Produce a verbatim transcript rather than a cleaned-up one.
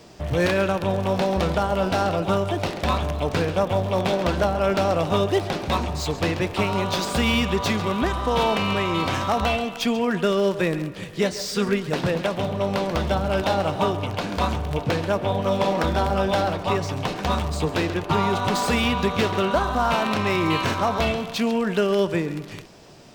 Well, I wanna, wanna, lotta, lotta love it. Oh, well, I wanna, wanna, lotta, lotta hug it. So, baby, can't you see that you were meant for me? I want your loving, yes, sirree. Oh, well, I wanna, wanna, lotta, lotta hug it. Oh, well, I wanna, wanna, lotta, lotta kissing. So, baby, please proceed to give the love I need. I want your loving.